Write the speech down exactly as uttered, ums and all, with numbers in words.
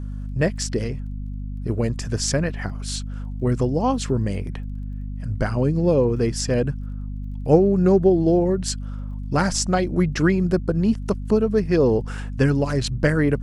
Next day, they went to the Senate House, where the laws were made, and bowing low, they said, "O noble lords, last night we dreamed that beneath the foot of a hill there lies buried a